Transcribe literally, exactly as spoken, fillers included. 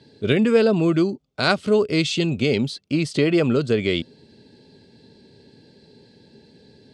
రెండువేల మూడు Afro Asian games ఈ స్టేడియంలో జరిగాయి.